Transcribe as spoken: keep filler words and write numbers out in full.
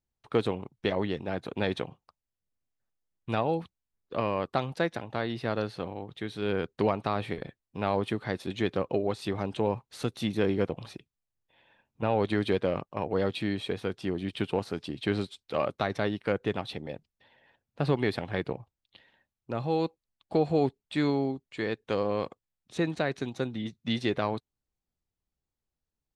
各种表演那种那一种。然后呃，当再长大一下的时候，就是读完大学，然后就开始觉得哦，我喜欢做设计这一个东西。然后我就觉得呃，我要去学设计，我就去做设计，就是呃，待在一个电脑前面。但是我没有想太多。然后过后就觉得现在真正理理解到